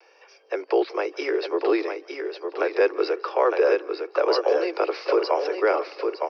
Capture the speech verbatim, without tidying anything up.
and both my ears were bleeding. My ears were bleeding. My bed was a car bed, bed was a car that was only about a foot off the ground. Foot off